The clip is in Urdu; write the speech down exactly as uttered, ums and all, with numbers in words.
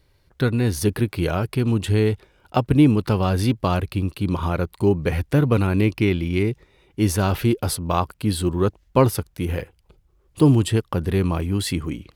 ڈاکٹر نے ذکر کیا کہ مجھے اپنی متوازی پارکنگ کی مہارت کو بہتر بنانے کے لیے اضافی اسباق کی ضرورت پڑ سکتی ہے، تو مجھے قدرے مایوسی ہوئی۔